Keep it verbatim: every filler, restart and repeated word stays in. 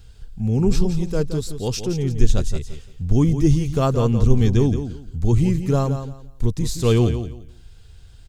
মনুসংহিতায় তো স্পষ্ট নির্দেশ আছে, বৈদেহিকাদন্ধ্রমেদৌ বহির্গ্রাম প্রতিশ্রয়ৌ।